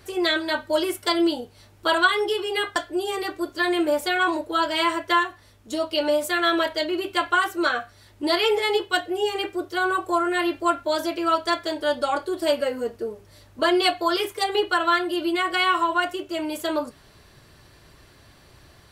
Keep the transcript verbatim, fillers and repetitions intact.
નામના પોલીસ કર્મી પરવાનગી વિના પત્ની અને પુત્રને મહેસાણા મૂકવા ગયા હતા। જો કે મહેસાણામાં તબીબી તપાસમાં નરેન્દ્રની પત્ની અને પુત્રનો કોરોના રિપોર્ટ પોઝિટિવ આવતા તંત્ર દોડતું થઈ ગયું હતું। બંને પોલીસ કર્મી પરવાનગી વિના ગયા હોવાથી તેમની સમક્ષ